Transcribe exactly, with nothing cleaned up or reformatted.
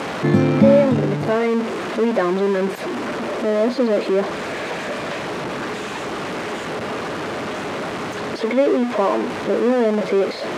Okay, I'm gonna be fine. Three dams and then uh, this is it here. It's a great wee farm that really imitates